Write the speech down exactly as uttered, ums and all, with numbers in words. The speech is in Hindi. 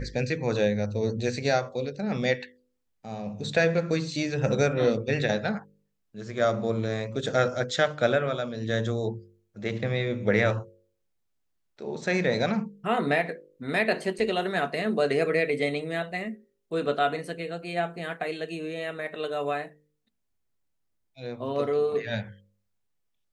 एक्सपेंसिव हो जाएगा। तो जैसे कि आप बोले थे ना मेट, उस टाइप का कोई चीज अगर हम्म। मिल जाए ना, जैसे कि आप बोल रहे हैं कुछ अ- अच्छा कलर वाला मिल जाए जो देखने में भी बढ़िया हो, तो सही रहेगा ना। हाँ, मैट मैट अच्छे अच्छे कलर में आते हैं, बढ़िया बढ़िया डिजाइनिंग में आते हैं। कोई बता भी नहीं सकेगा कि ये आपके यहाँ टाइल लगी हुई है या मैट लगा हुआ है। अरे वो और तब तो बढ़िया है।